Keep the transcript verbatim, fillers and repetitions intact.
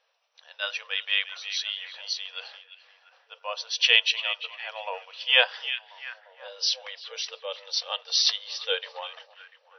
And as you may be able to see, you can see the, the buttons changing on the panel over here as we push the buttons on the C thirty-one.